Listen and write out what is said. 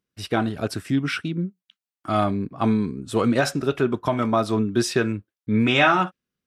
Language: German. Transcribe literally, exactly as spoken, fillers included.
ich gar nicht allzu viel beschrieben. Ähm, am, so im ersten Drittel bekommen wir mal so ein bisschen mehr